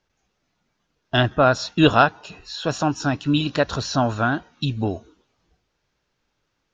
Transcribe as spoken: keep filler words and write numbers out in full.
Impasse Urac, soixante-cinq mille quatre cent vingt Ibos